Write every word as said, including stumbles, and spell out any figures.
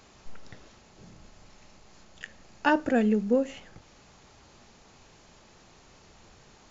а про любовь